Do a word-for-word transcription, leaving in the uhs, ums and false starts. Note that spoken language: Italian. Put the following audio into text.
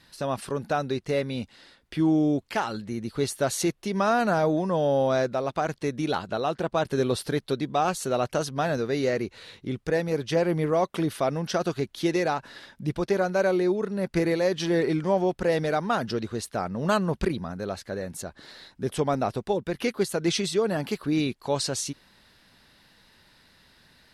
Stiamo affrontando i temi più caldi di questa settimana. Uno è dalla parte di là, dall'altra parte dello stretto di Bass, dalla Tasmania, dove ieri il premier Jeremy Rockcliffe ha annunciato che chiederà di poter andare alle urne per eleggere il nuovo premier a maggio di quest'anno, un anno prima della scadenza del suo mandato. Paul, perché questa decisione? Anche qui cosa si